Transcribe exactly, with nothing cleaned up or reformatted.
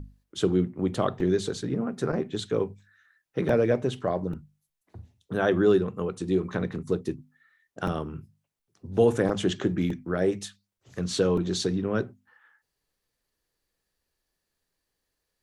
so we we talked through this. I said, you know what, tonight, just go, hey, God, I got this problem. And I really don't know what to do. I'm kind of conflicted. Um, both answers could be right. And so we just said, you know what?